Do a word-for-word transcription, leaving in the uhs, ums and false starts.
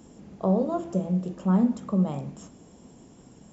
All of them declined to comment.